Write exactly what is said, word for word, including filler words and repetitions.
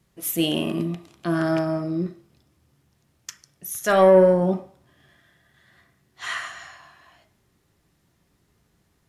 Let's see. Um, so